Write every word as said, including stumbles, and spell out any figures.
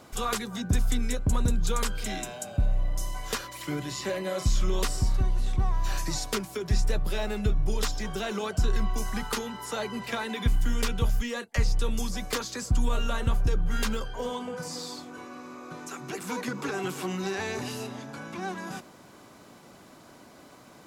Frage, wie definiert man einen Junkie? Für dich Hänger ist Schluss. Ich bin für dich der brennende Busch. Die drei Leute im Publikum zeigen keine Gefühle, doch wie ein echter Musiker stehst du allein auf der Bühne und dein Blick wird geblendet vom Licht.